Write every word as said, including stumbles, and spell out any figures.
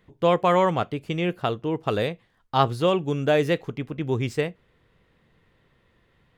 উত্তৰ পাৰৰ মাটিখিনিৰ খালটোৰ ফালে আফজল গুণ্ডাই যে খুটি পুতি বহিছে